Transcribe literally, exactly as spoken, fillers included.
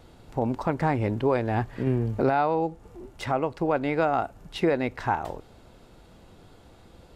ผมค่อนข้างเห็นด้วยนะแล้วชาวโลกทุกวันนี้ก็เชื่อในข่าว